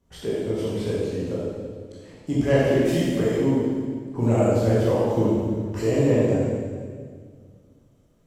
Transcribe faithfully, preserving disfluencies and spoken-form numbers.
Stater som satellitter. I perspektiv bagud hundrede og halvtreds år kun planlægger